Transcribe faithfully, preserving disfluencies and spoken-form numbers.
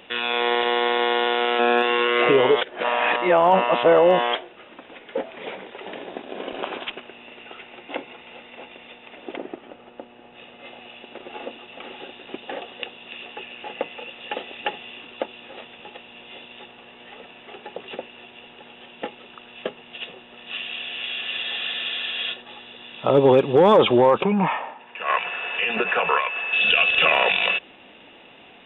Ja, så. Oh, well, it was working.